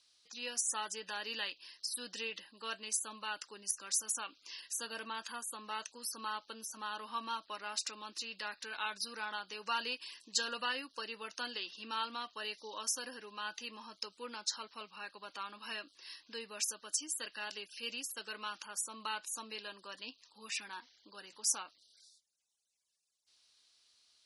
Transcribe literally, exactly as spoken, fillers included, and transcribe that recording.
क्षेत्रीय साझेदारीलाई सुदृढ गर्ने संवादको निष्कर्ष छ। सगरमाथा संवादको समापन समारोहमा परराष्ट्र मन्त्री डाक्टर आर्जू राणा देउवाले जलवायु परिवर्तनले हिमालमा परेको असरहरूमाथि महत्वपूर्ण छलफल भएको बताउनुभयो। दुई वर्षपछि सरकारले फेरि सगरमाथा संवाद सम्मेलन गर्ने घोषणा गरेको छ।